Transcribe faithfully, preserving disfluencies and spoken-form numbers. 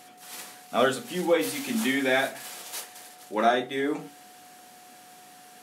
Now there's a few ways you can do that. What I do